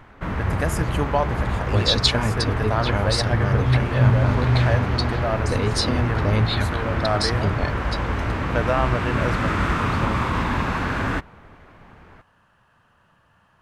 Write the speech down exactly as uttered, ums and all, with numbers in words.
بتكسل تشوف بعض في الحقيقة، Once you try to withdraw some money from your bank account, the A T M playing your card was invalid. فده عمل لنا أزمة.